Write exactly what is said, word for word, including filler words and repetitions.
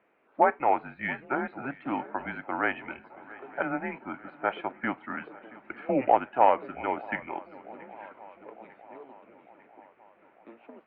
White noise is used both as a tool for musical arrangements and as an input for special filters that form other types of noise signals.